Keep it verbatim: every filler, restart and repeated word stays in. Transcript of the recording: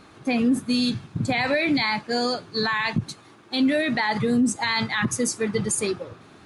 things, the tabernacle lacked indoor bathrooms and access for the disabled.